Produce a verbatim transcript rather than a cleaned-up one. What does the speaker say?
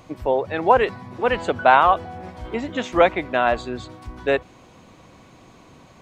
And what it what it's about is it just recognizes that